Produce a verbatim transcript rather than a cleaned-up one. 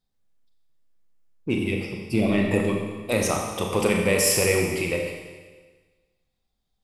Sì, effettivamente, po- esatto, potrebbe essere utile.